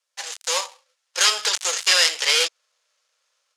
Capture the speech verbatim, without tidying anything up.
Pronto surgió entre ellos